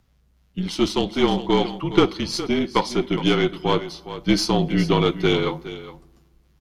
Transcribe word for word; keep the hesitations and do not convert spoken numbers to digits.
Il se sentait encore tout attristé par cette bière étroite descendue dans la terre.